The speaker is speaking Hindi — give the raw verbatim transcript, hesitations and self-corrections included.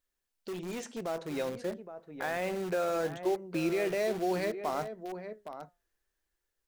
तो लीज की बात हुई है उनसे। एंड जो पीरियड है वो है पाँच